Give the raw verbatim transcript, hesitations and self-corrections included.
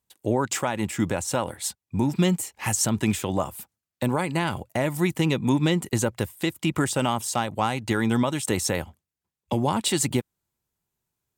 or tried and true bestsellers, Movement has something she'll love. And right now, everything at Movement is up to fifty percent off site-wide during their Mother's Day sale. A watch is a gift.